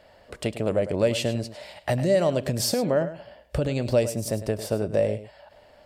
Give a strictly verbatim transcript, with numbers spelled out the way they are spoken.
particular regulations. And then on the consumer, putting in place incentives so that they